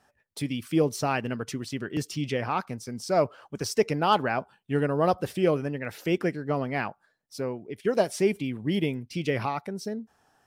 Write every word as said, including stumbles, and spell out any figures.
to the field side, the number two receiver is T J Hockenson. So with the stick and nod route, you're going to run up the field and then you're going to fake like you're going out. So if you're that safety reading T J Hockenson,